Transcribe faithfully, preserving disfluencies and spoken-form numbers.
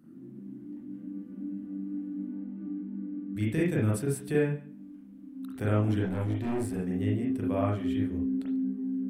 Vítejte na cestě, která může navždy změnit váš život.